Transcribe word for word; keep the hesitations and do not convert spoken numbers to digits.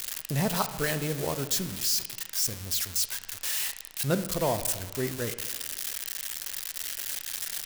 And have hot brandy and water too, you see, said Mister Inspector, and then put off at a great rate.